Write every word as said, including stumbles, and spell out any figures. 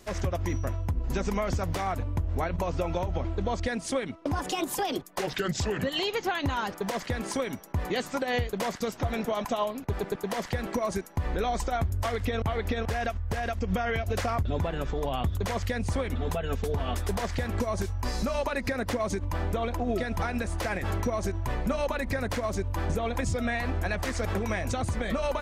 bus to the people. Just the mercy of God. Why the bus don't go over? The bus can't swim. The bus can't swim. The bus can't swim. Believe it or not, the bus can't swim. Yesterday, the bus was coming from town. The, the, the bus can't cross it. The last time, hurricane, hurricane, dead up, dead up to bury up the top. Nobody know for walk. The bus can't swim. Nobody know for walk. The bus can't cross it. Nobody can cross it. The only who can understand it. Cross it. Nobody can cross it. The only fisherman and a fisher woman. Just me. Nobody.